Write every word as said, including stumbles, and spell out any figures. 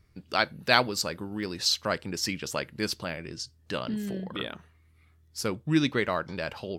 I, that was like really striking to see, just like this planet is done mm. for. Yeah. So really great art in that whole